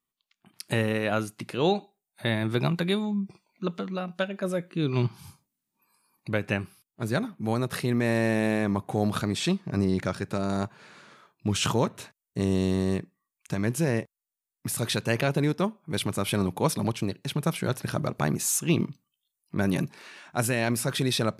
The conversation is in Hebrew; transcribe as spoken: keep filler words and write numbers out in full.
אז תקראו, וגם תגיבו לפרק הזה, כאילו, בהתאם. אז יאללה, בואו נתחיל ממקום חמישי, אני אקח את המושכות. את האמת זה משחק שאתה הכרת לי אותו, ויש מצב שלנו קרוס, למרות שיש מצב שהוא היה אצלך ב-אלפיים ועשרים, מעניין. אז המשחק שלי של